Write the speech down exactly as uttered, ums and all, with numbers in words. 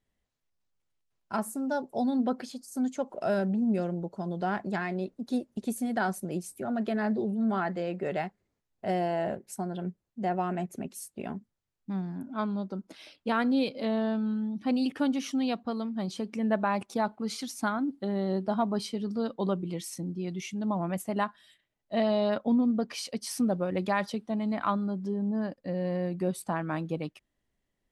Aslında onun bakış açısını çok e, bilmiyorum bu konuda. Yani iki, ikisini de aslında istiyor ama genelde uzun vadeye göre e, sanırım devam etmek istiyor. Hmm, anladım. Yani em, hani ilk önce şunu yapalım hani şeklinde belki yaklaşırsan e, daha başarılı olabilirsin diye düşündüm ama mesela e, onun bakış açısını da böyle gerçekten hani anladığını e, göstermen gerek.